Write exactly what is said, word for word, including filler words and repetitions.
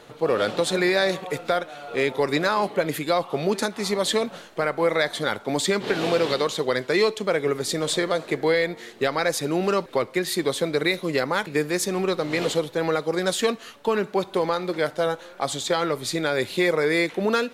por hora. Entonces la idea es estar eh, coordinados, planificados con mucha anticipación para poder reaccionar. Como siempre, el número catorce cuarenta y ocho para que los vecinos sepan que pueden llamar a ese número, cualquier situación de riesgo, llamar. Desde ese número también nosotros tenemos la coordinación con el puesto de mando que va a estar asociado en la oficina de G R D comunal.